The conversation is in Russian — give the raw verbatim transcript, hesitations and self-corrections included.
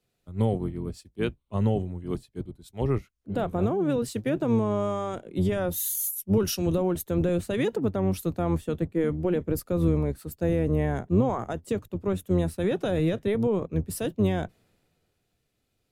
новый велосипед, по новому велосипеду ты сможешь? Да, по новым велосипедам э, я с большим удовольствием даю советы, потому что там все-таки более предсказуемое их состояние. Но от тех, кто просит у меня совета, я требую написать мне